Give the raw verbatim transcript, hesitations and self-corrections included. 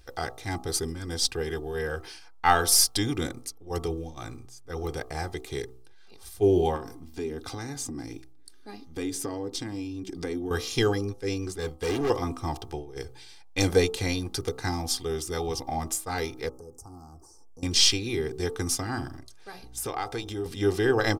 a campus administrator where our students were the ones that were the advocate for their classmate. Right. They saw a change. They were hearing things that they were uncomfortable with, and they came to the counselors that was on site at that time and shared their concerns. Right. So I think you're you're very right. And